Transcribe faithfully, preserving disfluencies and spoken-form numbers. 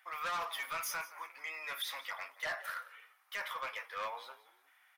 Boulevard du vingt-cinq août mille neuf cent quarante-quatre, quatre-vingt-quatorze,